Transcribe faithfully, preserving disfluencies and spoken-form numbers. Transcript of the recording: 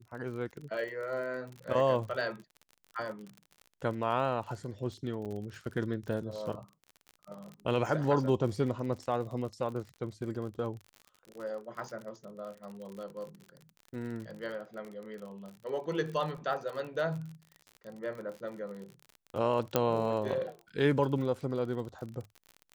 حاجة زي كده. ايوه آه، كان اه طالع عامي. كان معاه حسن حسني ومش فاكر مين تاني الصراحة. اه اه انا بس بحب برضه حسن تمثيل محمد سعد محمد سعد في التمثيل جامد قوي. و- وحسن حسني الله يرحمه والله برضه كان امم كان بيعمل افلام جميله والله. هو كل الطقم بتاع زمان ده كان بيعمل افلام جميله. اه انت وت... ايه برضه من الافلام القديمة بتحبها؟